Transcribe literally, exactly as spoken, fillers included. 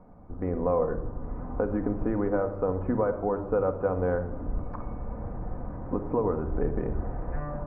being lowered. As you can see, we have some two by fours set up down there. Let's lower this baby.